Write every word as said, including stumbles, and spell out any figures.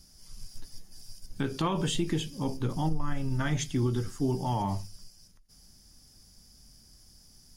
It tal besikers op de online nijsstjoerder foel ôf.